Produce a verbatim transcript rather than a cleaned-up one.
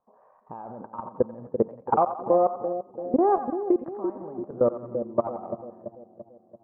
have an optimistic outlook. Yeah, speak kindly to those you love.